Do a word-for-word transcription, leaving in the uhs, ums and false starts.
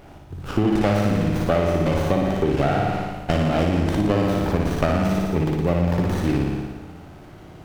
Schulklassen in zwei Semestern pro Jahr einen eigenen Zugang zu Konstanz und Überm Konzil.